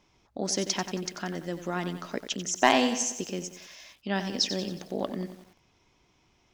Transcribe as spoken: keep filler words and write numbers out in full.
Also tap into kind of the writing coaching space, because, you know, I think it's really important